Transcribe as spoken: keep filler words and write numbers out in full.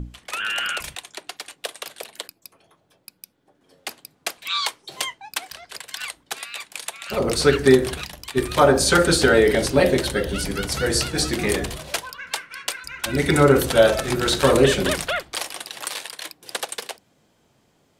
Oh, looks like they've, they've plotted surface area against life expectancy. That's very sophisticated. I'll make a note of that inverse correlation.